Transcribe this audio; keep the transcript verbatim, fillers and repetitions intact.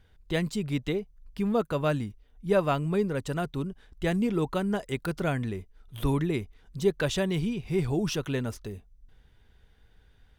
त्यांची गीते किंवा कवाली या वाङ्मयीन रचनांतून त्यांनी लोकांना एकत्र आणले, जोडले जे कशानेही हे होऊ शकले नसते.